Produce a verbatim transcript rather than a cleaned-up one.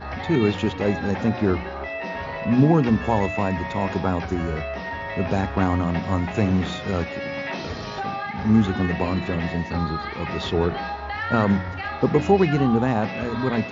too, is just I, I think you're more than qualified to talk about the uh, the background on on things, uh, uh, music on the Bond films and things of, of the sort. Um, but before we get into that, uh, what I